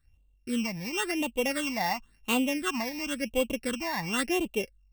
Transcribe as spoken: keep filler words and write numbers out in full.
இந்த நீலவண்ண புடவையில அங்கங்க மயிலிறகு போட்டிருக்கிறது அழகா இருக்கு.